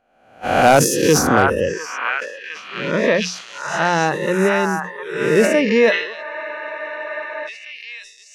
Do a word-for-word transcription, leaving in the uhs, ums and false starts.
That's just my day. Okay. Uh, and then this idea...